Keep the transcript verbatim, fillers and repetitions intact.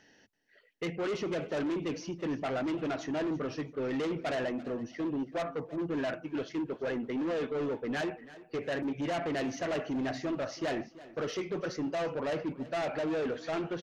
Es por ello que actualmente existe en el Parlamento Nacional un proyecto de ley para la introducción de un cuarto punto en el artículo ciento cuarenta y nueve del Código Penal que permitirá penalizar la discriminación racial, proyecto presentado por la exdiputada Claudia de los Santos